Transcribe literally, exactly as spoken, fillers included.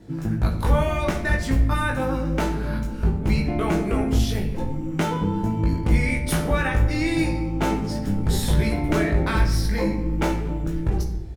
A call that you honor, we don't know shame. You eat what I eat, you sleep where I sleep.